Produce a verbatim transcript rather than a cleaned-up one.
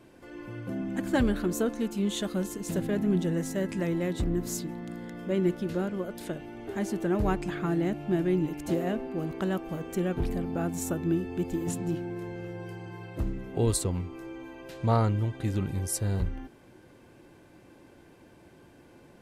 أكثر من خمسة وثلاثين شخص استفادوا من جلسات العلاج النفسي بين كبار وأطفال، حيث تنوعت الحالات ما بين الاكتئاب والقلق واضطراب الكرب بعد الصدمة بي تي إس دي. أوسم، معا ننقذ الإنسان.